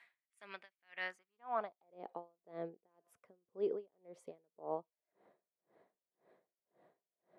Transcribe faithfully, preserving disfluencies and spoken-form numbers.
some of the photos. If you don't want to edit all of them, that's completely understandable.